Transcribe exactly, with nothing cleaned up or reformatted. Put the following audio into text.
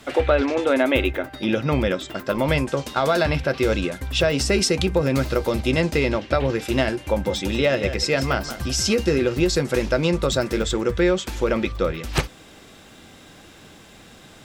La Copa del Mundo en América. Y los números, hasta el momento, avalan esta teoría. Ya hay seis equipos de nuestro continente en octavos de final, con posibilidades de que sean más, y siete de los diez enfrentamientos ante los europeos fueron victorias.